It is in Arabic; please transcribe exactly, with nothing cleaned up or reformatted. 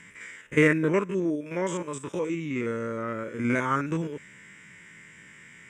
هي إن برضه معظم أصدقائي آه، اللي عندهم